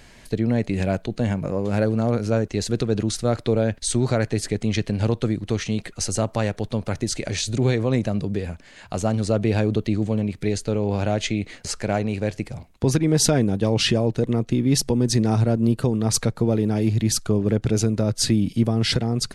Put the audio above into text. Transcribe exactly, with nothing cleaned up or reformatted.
United hrá Tottenham, hrajú naozaj tie svetové družstvá, ktoré sú charakteristické tým, že ten hrotový útočník sa zapája potom prakticky až z druhej vlny tam dobieha a za ňo zabiehajú do tých uvoľnených priestorov hráči z krajných vertikál. Pozrime sa aj na ďalšie alternatívy. Spomedzi náhradníkov naskakovali na ihrisko v reprezentácii Ivan Šranck,